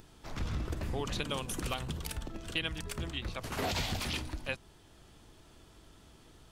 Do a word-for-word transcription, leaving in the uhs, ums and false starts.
Rot hinter uns lang. Hier, nimm die, nimm die, ich hab.